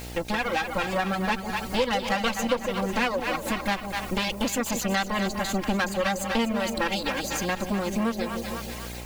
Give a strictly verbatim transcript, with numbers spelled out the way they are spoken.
Pero claro, la actualidad manda y el alcalde ha sido preguntado acerca de ese asesinato en estas últimas horas en nuestra villa. Asesinato, como decimos, de